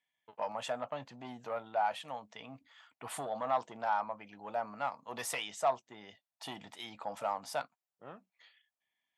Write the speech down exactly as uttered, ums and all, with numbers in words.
Om man känner att man inte bidrar eller lär sig någonting, då får man alltid när man vill gå och lämna. Och det sägs alltid tydligt i konferensen. Mm.